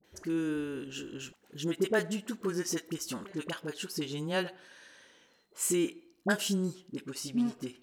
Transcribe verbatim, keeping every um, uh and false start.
que je, je, je m'étais pas du tout posé cette question. Le Carpaccio, c'est génial. C'est infini, les possibilités.